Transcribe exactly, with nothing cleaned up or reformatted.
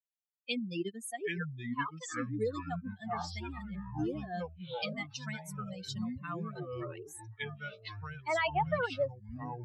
in need of a Savior. How can I really help them understand and live in that transformational power of Christ? And I guess I would just